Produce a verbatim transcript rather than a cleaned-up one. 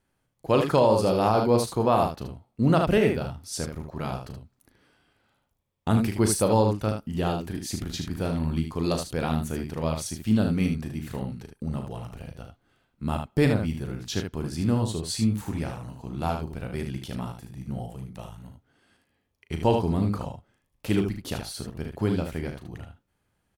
Qualcosa l'ago ha scovato, una preda s'è procurato. Anche questa volta gli altri si precipitarono lì con la speranza di trovarsi finalmente di fronte una buona preda. Ma appena videro il ceppo resinoso si infuriarono con l'ago per averli chiamati di nuovo invano. E poco mancò che lo picchiassero per quella fregatura.